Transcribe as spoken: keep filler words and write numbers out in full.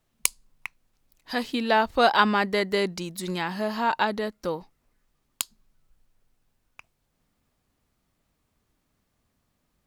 Xexi la ƒe amadede ɖi dunyaheha aɖe tɔ.